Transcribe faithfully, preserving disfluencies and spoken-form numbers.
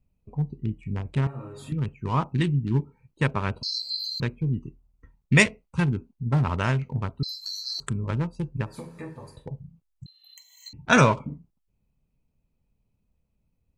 compte et tu n'as qu'à suivre et tu auras les vidéos qui apparaîtront d'actualité. Mais trêve de bavardage, on va tout que nous réserve cette version quatorze point trois. Alors,